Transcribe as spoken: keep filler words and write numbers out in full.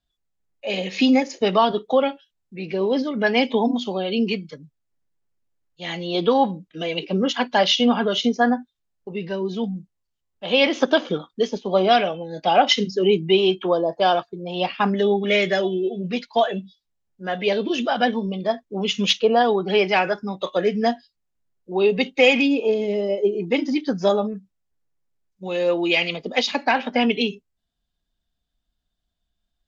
آه، في ناس في بعض القرى بيجوزوا البنات وهم صغيرين جدا، يعني يا دوب ما ما يكملوش حتى عشرين واحد وعشرين سنة وبيجوزوهم. فهي لسه طفلة، لسه صغيرة، ما تعرفش مسؤولية بيت، ولا تعرف ان هي حمل وولادة و- وبيت قائم. ما بياخدوش بقى بالهم من ده، ومش مشكلة، وهي دي عاداتنا وتقاليدنا. وبالتالي آه، البنت دي بتتظلم، و- ويعني ما تبقاش حتى عارفة تعمل ايه.